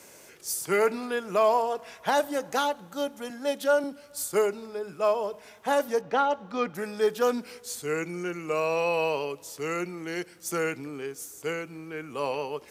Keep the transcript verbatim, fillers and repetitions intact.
Certainly, Lord, have you got good religion? Certainly, Lord, have you got good religion? Certainly, Lord, certainly, certainly, certainly, Lord.